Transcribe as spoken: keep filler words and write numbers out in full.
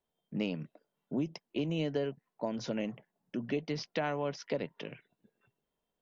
Name with any other consonant to get a Star Wars character.